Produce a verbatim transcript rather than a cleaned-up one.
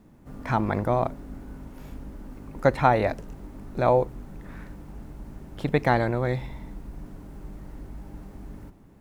ทำมันก็ก็ใช่อ่ะแล้วคิดไปไกลแล้วนะเว้ย